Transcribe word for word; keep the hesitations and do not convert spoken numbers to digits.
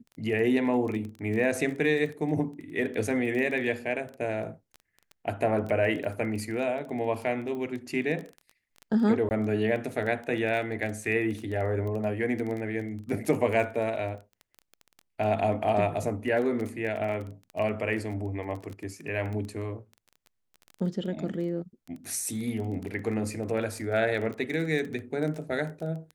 y ahí ya me aburrí. Mi idea siempre es como, er- o sea, mi idea era viajar hasta, hasta Valparaíso, hasta mi ciudad, como bajando por Chile, Ajá. pero cuando llegué a Antofagasta ya me cansé, dije, ya voy a tomar un avión y tomé un avión de Antofagasta a, a, a- a- a Santiago y me fui a, a Valparaíso en bus nomás, porque sí, era mucho, Mucho mm, recorrido. sí, un- reconociendo todas las ciudades. Aparte creo que después de Antofagasta